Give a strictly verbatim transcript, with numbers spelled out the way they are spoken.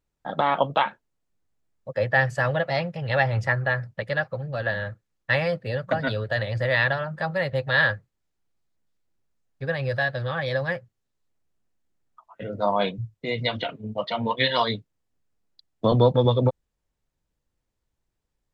Ba ông tạ. Có kỹ ta, sao không có đáp án cái ngã ba hàng xanh ta, tại cái đó cũng gọi là ấy, kiểu nó có nhiều tai nạn xảy ra ở đó lắm. Không, cái này thiệt mà, kiểu cái này người ta từng nói là vậy luôn ấy. Được rồi, thì nhầm chọn một trong bốn cái thôi. Bốn bốn bốn bốn